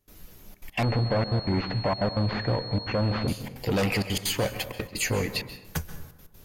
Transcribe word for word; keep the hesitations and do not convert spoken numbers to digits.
Tampa Bay moved Byron Scott and Johnson. The Lakers were swept by Detroit.